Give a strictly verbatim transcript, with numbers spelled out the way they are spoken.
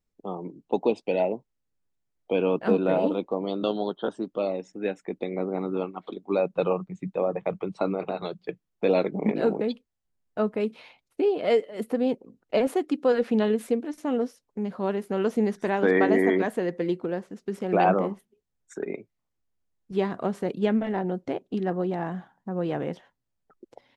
um, poco esperado, pero te Ok. la recomiendo mucho así para esos días que tengas ganas de ver una película de terror que sí te va a dejar pensando en la noche. Te la recomiendo Ok, mucho. ok. Sí, eh, está bien. Ese tipo de finales siempre son los mejores, ¿no? Los inesperados para esta Sí, clase de películas, especialmente. claro, sí. Ya, o sea, ya me la anoté y la voy a, la voy a ver.